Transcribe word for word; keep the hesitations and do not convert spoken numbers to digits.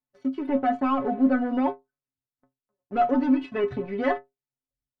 Si tu fais pas ça, au bout d'un moment, bah, au début tu vas être régulière,